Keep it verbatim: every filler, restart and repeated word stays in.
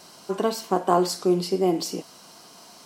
Altres fatals coincidències.